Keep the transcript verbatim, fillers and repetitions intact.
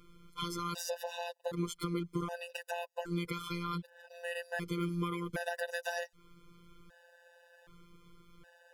ہزار صفحات پر مشتمل پرانی کتاب پڑھنے کا خیال میرے معدے میں مروڑ پیدا کر دیتا ہے.